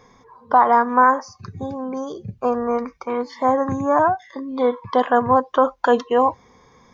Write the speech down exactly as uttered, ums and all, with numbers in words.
Para más Indy, en el tercer día de terremotos cayó